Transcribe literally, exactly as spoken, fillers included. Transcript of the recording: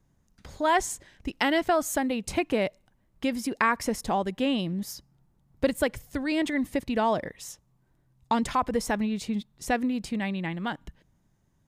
Plus, the N F L Sunday Ticket gives you access to all the games, but it's like three hundred fifty dollars on top of the seventy-two ninety-nine a month.